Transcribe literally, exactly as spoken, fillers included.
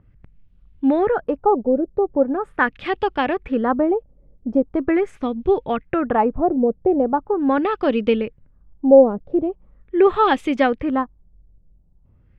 ମୋର ଏକ ଗୁରୁତ୍ୱପୂର୍ଣ୍ଣ ସାକ୍ଷାତକାର ଥିଲାବେଳେ ଯେତେବେଳେ ସବୁ ଅଟୋ ଡ୍ରାଇଭର ମୋତେ ନେବାକୁ ମନା କରିଦେଲେ, ମୋ ଆଖିରେ ଲୁହ ଆସିଯାଉଥିଲା।